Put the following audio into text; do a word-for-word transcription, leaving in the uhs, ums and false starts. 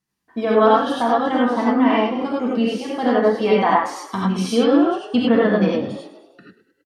Llavors estava travessant una època propícia per a despietats, ambiciosos i pretendents.